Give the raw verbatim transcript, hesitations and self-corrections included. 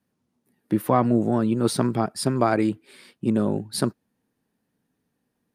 Before I move on, you know, somebody, somebody, you know, some